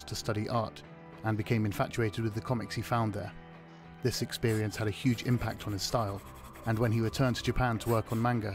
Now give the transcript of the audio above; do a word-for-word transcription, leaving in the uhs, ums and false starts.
to study art and became infatuated with the comics he found there. This experience had a huge impact on his style, and when he returned to Japan to work on manga,